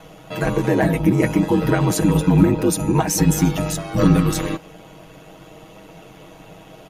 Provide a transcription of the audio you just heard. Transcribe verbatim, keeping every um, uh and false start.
Trata de la alegría que encontramos en los momentos más sencillos, donde los